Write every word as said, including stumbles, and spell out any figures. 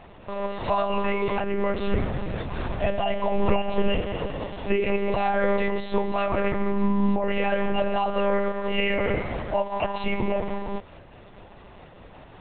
Holiday anniversary, and I congratulate the entire team Summary Memorial on another year of achievement.